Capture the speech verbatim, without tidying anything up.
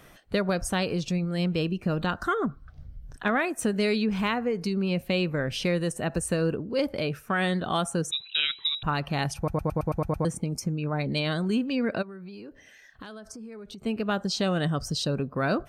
Their website is dreamland baby co dot com. All right. So there you have it. Do me a favor. Share this episode with a friend. Also, podcast listening to me right now, and leave me a review. I love to hear what you think about the show, and it helps the show to grow.